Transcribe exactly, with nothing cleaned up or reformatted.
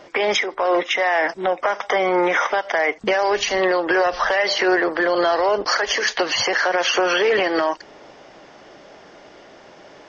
пенсию получаю, но как-то не хватает. Я очень люблю Абхазию, люблю народ. Хочу, чтобы все хорошо жили, но